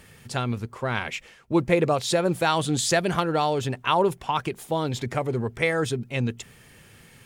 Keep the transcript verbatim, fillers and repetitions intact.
time of the crash. Wood paid about seven thousand seven hundred dollars in out-of-pocket funds to cover the repairs and the